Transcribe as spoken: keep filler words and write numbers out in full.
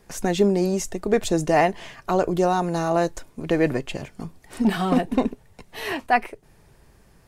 snažím nejíst jakoby přes den, ale udělám nálet v devět večer. No. Nálet. Tak